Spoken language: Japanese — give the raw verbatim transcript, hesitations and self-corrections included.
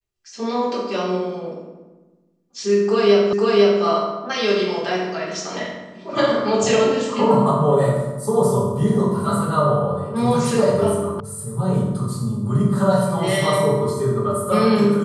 その時はもう、すっごいやっぱ、すごいやっぱ、タイよりも大都会でしたね。もちろんですけど。そうもうね、そもそもビルの高さがもうね、桁もうすごかっ違いですよ。狭い土地に無理から人を住また。ね。そうとしてるのが伝わってくうん。